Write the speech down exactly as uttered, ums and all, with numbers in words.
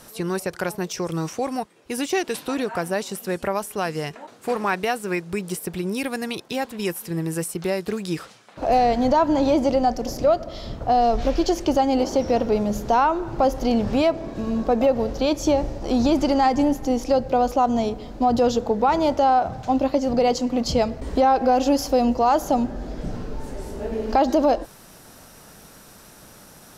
носят красно-черную форму, изучают историю казачества и православия. Форма обязывает быть дисциплинированными и ответственными за себя и других. Недавно ездили на турслет, практически заняли все первые места по стрельбе, по бегу третье. Ездили на одиннадцатый слет православной молодежи Кубани, это он проходил в Горячем Ключе. Я горжусь своим классом. Каждого